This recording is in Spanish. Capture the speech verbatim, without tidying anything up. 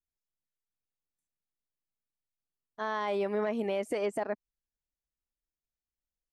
Ay, yo me imaginé ese, esa respuesta.